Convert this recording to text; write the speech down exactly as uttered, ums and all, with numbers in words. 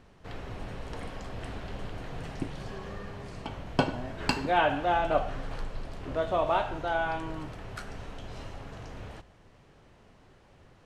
Trứng gà chúng ta đập, chúng ta cho bát, chúng ta